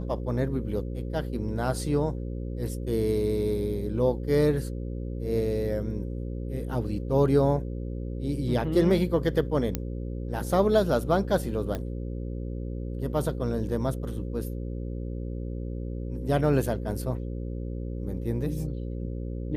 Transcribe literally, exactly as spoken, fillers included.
para poner biblioteca, gimnasio, este, lockers, eh, eh, auditorio. Y, y aquí uh-huh. en México, ¿qué te ponen? Las aulas, las bancas y los baños. ¿Qué pasa con el demás presupuesto? Ya no les alcanzó. ¿Me entiendes?